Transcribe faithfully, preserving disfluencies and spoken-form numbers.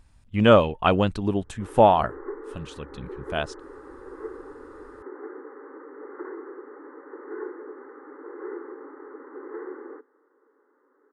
You know, I went a little too far, von Schlichten confessed.